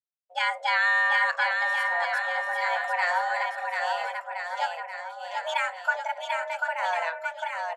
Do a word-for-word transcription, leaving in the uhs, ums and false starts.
Ya está, ahorita ya estamos con una decoradora, decoradora, decoradora. Yo, mira, contraté una decoradora, decoradora.